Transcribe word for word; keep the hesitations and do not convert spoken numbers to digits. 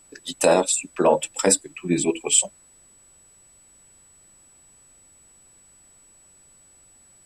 La guitare supplante presque tous les autres sons.